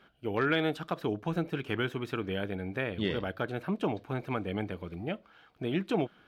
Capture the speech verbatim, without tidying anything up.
원래는 차값의 오 퍼센트를 개별 소비세로 내야 되는데 예. 올해 말까지는 삼 점 오 퍼센트만 내면 되거든요. 근데 일 점 오